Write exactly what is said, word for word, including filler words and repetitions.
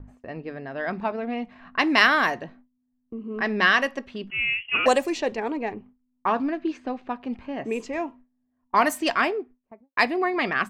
and give another unpopular opinion. I'm mad. Mm-hmm. I'm mad at the people. What if we shut down again? I'm gonna be so fucking pissed. Me too. Honestly, I'm. I've been wearing my mask